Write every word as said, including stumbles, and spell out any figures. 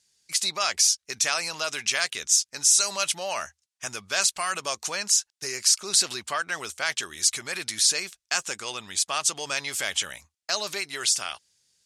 sixty bucks, Italian leather jackets, and so much more. And the best part about Quince, they exclusively partner with factories committed to safe, ethical, and responsible manufacturing. Elevate your style